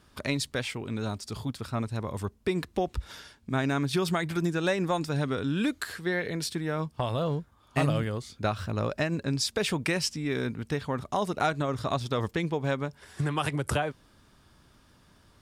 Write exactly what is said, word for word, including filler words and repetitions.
Eén special inderdaad te goed. We gaan het hebben over Pinkpop. Mijn naam is Jos, maar ik doe het niet alleen, want we hebben Luc weer in de studio. Hallo. En, hallo Jos. Dag, hallo. En een special guest die uh, we tegenwoordig altijd uitnodigen als we het over Pinkpop hebben. En dan mag ik mijn trui...